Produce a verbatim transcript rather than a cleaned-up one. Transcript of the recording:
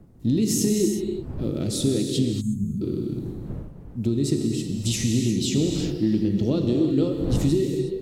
Laissez euh, à ceux à qui vous euh, donnez cette émission, diffusez l'émission, le même droit de leur diffuser